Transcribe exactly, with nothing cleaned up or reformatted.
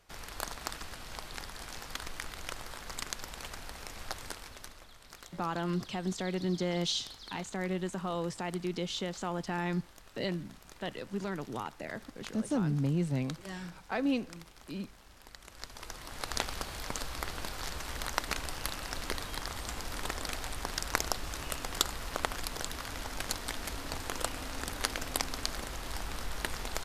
Bottom, Kevin started in dish. I started as a host. I had to do dish shifts all the time. And but we learned a lot there. It was really That's fun. Amazing. Yeah. I mean, y-